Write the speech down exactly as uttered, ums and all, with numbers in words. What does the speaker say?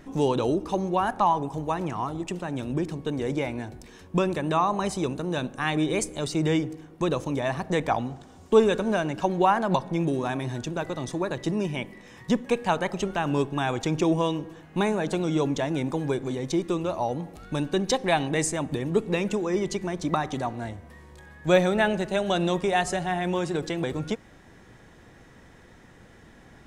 Vừa đủ, không quá to cũng không quá nhỏ, giúp chúng ta nhận biết thông tin dễ dàng nè. Bên cạnh đó, máy sử dụng tấm nền I P S L C D với độ phân giải là H D cộng. Tuy là tấm nền này không quá nó bật nhưng bù lại màn hình chúng ta có tần số quét là chín mươi héc, giúp các thao tác của chúng ta mượt mà và trơn tru hơn, mang lại cho người dùng trải nghiệm công việc và giải trí tương đối ổn. Mình tin chắc rằng đây sẽ là một điểm rất đáng chú ý cho chiếc máy chỉ ba triệu đồng này. Về hiệu năng thì theo mình, Nokia A C hai hai mươi sẽ được trang bị con chip